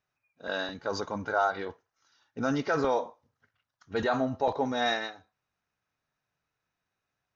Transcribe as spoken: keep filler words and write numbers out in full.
eh, in caso contrario. In ogni caso, vediamo un po' come